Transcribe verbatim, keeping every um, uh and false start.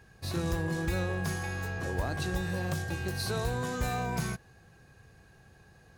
So low, why'd you have to get so low?